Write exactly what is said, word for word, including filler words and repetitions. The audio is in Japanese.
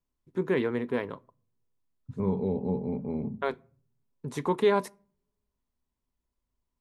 いっぷんくらい読めるくらいの。おうおうおうおうおう。あ自己啓発